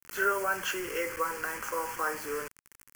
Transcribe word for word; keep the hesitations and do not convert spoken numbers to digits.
zero one three eight one nine four five zero.